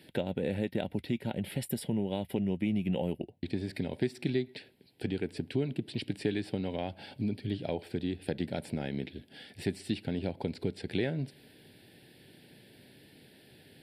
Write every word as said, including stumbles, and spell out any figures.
Abgabe erhält der Apotheker ein festes Honorar von nur wenigen Euro. Das ist genau festgelegt. Für die Rezepturen gibt es ein spezielles Honorar und natürlich auch für die Fertigarzneimittel. Das setzt sich, kann ich auch ganz kurz erklären.